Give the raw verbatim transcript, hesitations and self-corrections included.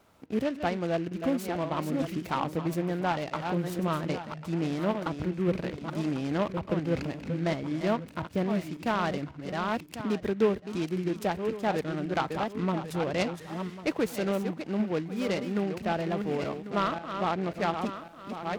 In realtà il modello di consumo va modificato, bisogna andare a consumare di meno, a produrre di meno, a produrre meglio, a pianificare dei prodotti e degli oggetti che abbiano una durata maggiore, e questo non, non vuol dire non creare lavoro, ma vanno creati